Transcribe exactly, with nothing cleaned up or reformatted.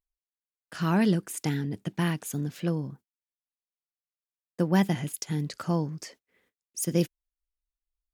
Kara looks down at the bags on the floor. The weather has turned cold, so they've